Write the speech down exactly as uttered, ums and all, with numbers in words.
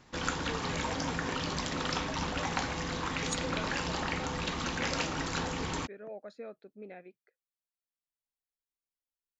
bürooga seotud minevik.